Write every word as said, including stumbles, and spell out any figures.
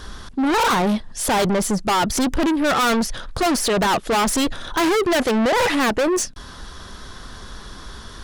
"Why," sighed Missus Bobbsey, putting her arms closer about Flossie, "I hope nothing more happens."